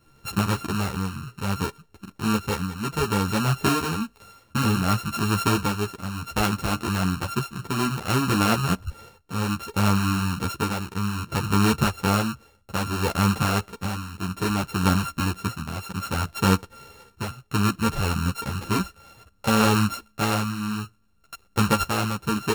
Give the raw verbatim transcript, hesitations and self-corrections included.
Ich mache es immer in, ja, so ungefähr in der Mitte der Sommerferien. Und meistens ist es so, dass ich am zweiten Tag immer einen Bassistenkollegen eingeladen habe und ähm, dass wir dann in komprimierter Form quasi so einen Tag ähm, den Thema zusammenspielen zwischen Bass und Schlagzeug ja, gewidmet haben letztendlich. Und, ähm, und das war natürlich so